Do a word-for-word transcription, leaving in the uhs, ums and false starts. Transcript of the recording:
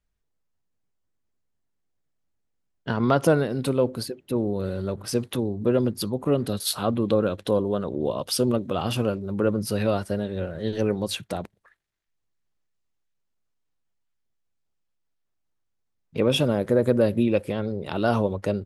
عامة انتوا لو كسبتوا لو كسبتوا بيراميدز بكرة انتوا هتصعدوا دوري ابطال، وانا واقسم لك بالعشرة ان بيراميدز هيقع تاني غير غير الماتش بتاع بكرة. يا باشا انا كده كده هجيلك يعني على قهوة مكان.